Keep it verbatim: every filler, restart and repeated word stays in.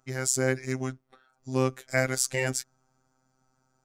has said it would look at askance